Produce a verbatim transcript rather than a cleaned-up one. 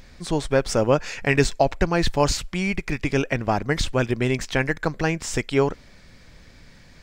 source web server and is optimized for speed critical environments while remaining standard compliant, secure,